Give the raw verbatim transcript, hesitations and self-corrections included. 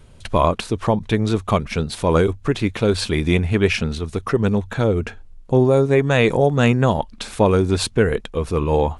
part, the promptings of conscience follow pretty closely the inhibitions of the criminal code, although they may or may not follow the spirit of the law.